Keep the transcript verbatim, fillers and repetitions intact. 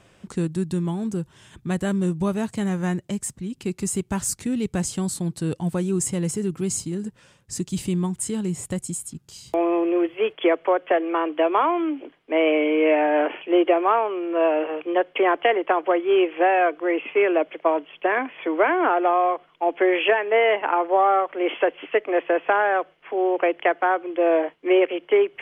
de demande. Madame Boisvert-Canavan explique que c'est parce que les patients sont envoyés au C L S C de Gracefield, ce qui fait mentir les statistiques. On nous dit qu'il n'y a pas tellement de demandes, mais euh, les demandes, euh, notre clientèle est envoyée vers Gracefield la plupart du temps, souvent. Alors, on ne peut jamais avoir les statistiques nécessaires pour être capable de mériter